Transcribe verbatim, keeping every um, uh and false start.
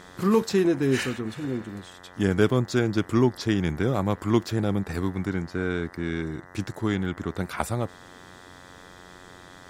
블록체인에 대해서 좀 설명 좀 해주시죠. 예, 네 번째 이제 블록체인인데요. 아마 블록체인 하면 대부분들은 이제 그 비트코인을 비롯한 가상화